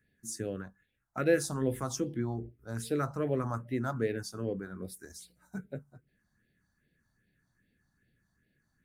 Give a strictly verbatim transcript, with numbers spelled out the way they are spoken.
Adesso non lo faccio più, ehm, se la trovo la mattina bene, se no va bene lo stesso.